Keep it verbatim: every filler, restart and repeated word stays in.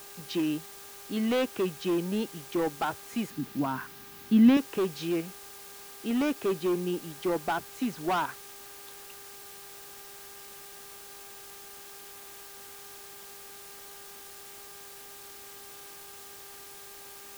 J. Ilé keje ní ìjọ Baptist wà. Ilé keje. Ilé keje ní ìjọ Baptist wà.